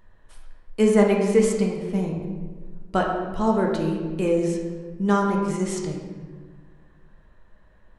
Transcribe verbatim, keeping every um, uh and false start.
is an existing thing, but poverty is non-existing.